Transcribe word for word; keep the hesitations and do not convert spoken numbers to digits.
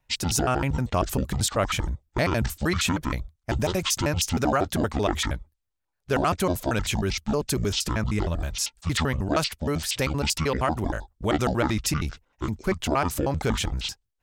design and thoughtful construction, and free shipping, and that extends to their outdoor collection. Their outdoor furniture is built to withstand the elements, featuring rust-proof stainless steel hardware, weather-ready teak, and quick-dry foam cushions.